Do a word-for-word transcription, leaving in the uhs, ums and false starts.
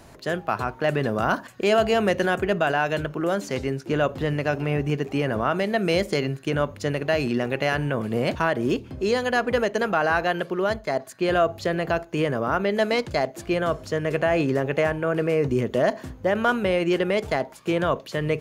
Option පහක් ලැබෙනවා. ඒ වගේම මෙතන අපිට බලා ගන්න පුළුවන් settings කියලා ඔප්ෂන් එකක් මේ විදිහට තියෙනවා. මෙන්න මේ settings කියන ඔප්ෂන් එකට ඊළඟට යන්න ඕනේ. හරි. ඊළඟට අපිට මෙතන බලා ගන්න පුළුවන් chats කියලා ඔප්ෂන් එකක් තියෙනවා. මෙන්න මේ chats කියන ඔප්ෂන් එකට ඊළඟට යන්න ඕනේ මේ විදිහට. දැන් මම මේ විදිහට මේ chats කියන ඔප්ෂන් එක